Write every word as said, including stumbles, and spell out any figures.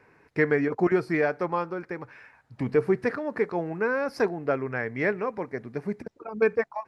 que me dio curiosidad tomando el tema. Tú te fuiste como que con una segunda luna de miel, ¿no? Porque tú te fuiste solamente con